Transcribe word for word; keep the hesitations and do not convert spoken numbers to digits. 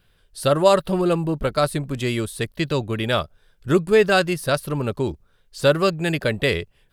సర్వార్థములంబు ప్రకాశింపజేయు శక్తితో గూడిన ఋగ్వేదాది శాస్త్రమునకు సర్వజ్ఞనికంటె